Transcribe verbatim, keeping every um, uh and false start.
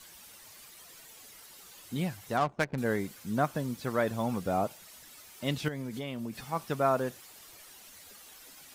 Yeah, Dallas secondary, nothing to write home about. Entering the game, we talked about it